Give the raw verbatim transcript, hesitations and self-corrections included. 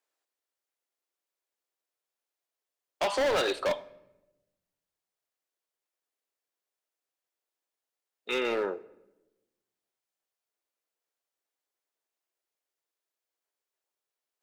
あ、そうなんですか。うん。